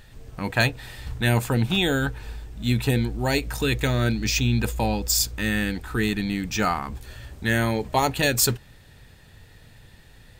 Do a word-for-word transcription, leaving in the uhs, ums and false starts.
Okay, now from here you can right click on machine defaults and create a new job. Now Bobcat